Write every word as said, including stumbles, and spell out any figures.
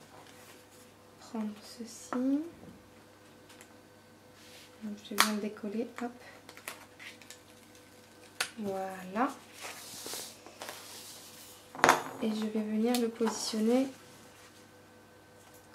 prendre ceci. Donc, je viens de décoller, hop. Voilà. Et je vais venir le positionner